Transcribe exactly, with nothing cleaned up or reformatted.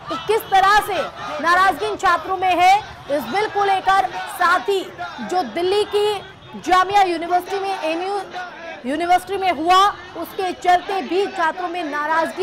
तो किस तरह से नाराजगी छात्रों में है, इस बिल को लेकर साथ ही जो दिल्ली की जामिया यूनिवर्सिटी में एमयू यूनिवर्सिटी में हुआ, उसके चलते भी छात्रों में नाराजगी